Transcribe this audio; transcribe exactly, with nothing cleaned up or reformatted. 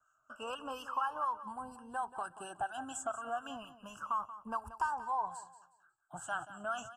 que él me dijo algo muy loco, que también me hizo ruido a mí. Me dijo, me gustás vos. O sea, no es